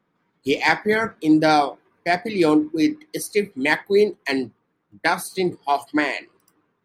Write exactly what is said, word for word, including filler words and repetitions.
He appeared in the Papillon with Steve McQueen and Dustin Hoffman.